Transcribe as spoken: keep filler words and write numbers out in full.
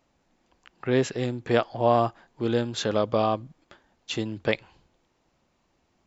Grace Yin Peck Ha William Shellabear Chin Peng